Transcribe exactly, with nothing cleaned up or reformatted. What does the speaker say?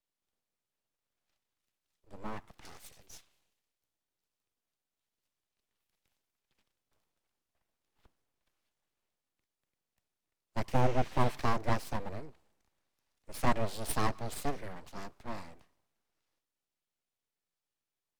the lack of confidence. Like the old Christ called Gethsemane, he said to his disciples, "Sit here until I prayed."